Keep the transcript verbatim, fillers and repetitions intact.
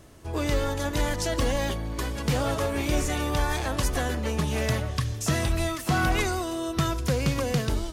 You're the reason why I'm standing here.